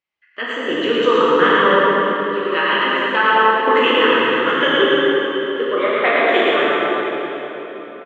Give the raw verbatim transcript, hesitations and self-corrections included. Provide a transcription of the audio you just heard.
但是你就做好慢咯，就小孩就知道咯，不可以长，就不要太不可以长。